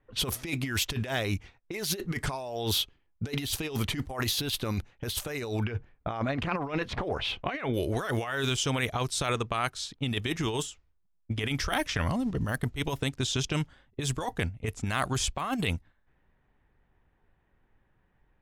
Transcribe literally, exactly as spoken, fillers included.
sorts of figures today? Is it because they just feel the two-party system has failed um, and kind of run its course? Oh, yeah. Well, why are there so many outside-of-the-box individuals getting traction? Well, the American people think the system is broken. It's not responding.